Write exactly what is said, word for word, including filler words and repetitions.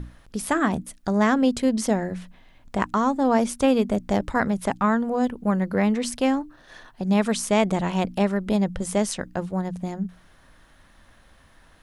Besides, allow me to observe that although I stated that the apartments at Arnwood were on a grander scale, I never said that I had ever been a possessor of one of them.